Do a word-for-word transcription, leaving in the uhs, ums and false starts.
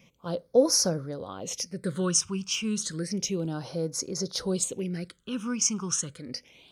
I also realised that the voice we choose to listen to in our heads is a choice that we make every single second,